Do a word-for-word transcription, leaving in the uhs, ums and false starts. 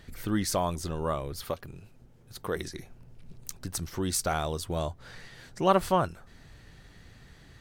three songs in a row. It's fucking, it's crazy. Did some freestyle as well. It's a lot of fun.